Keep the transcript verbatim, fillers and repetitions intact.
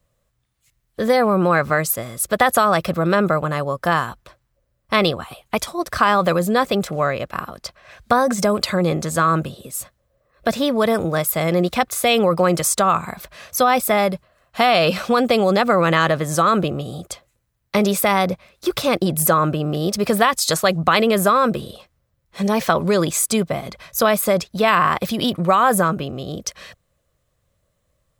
There were more verses, but that's all I could remember when I woke up. Anyway, I told Kyle there was nothing to worry about. Bugs don't turn into zombies. But he wouldn't listen, and he kept saying we're going to starve. So I said, hey, one thing we'll never run out of is zombie meat. And he said, you can't eat zombie meat because that's just like biting a zombie. And I felt really stupid, so I said, yeah, if you eat raw zombie meat.